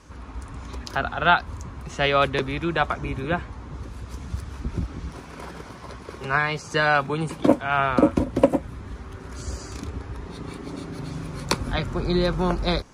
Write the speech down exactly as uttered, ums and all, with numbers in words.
Harap-harap saya order biru dapat biru lah. Nice je, bunyi sikit. Ah. iPhone eleven X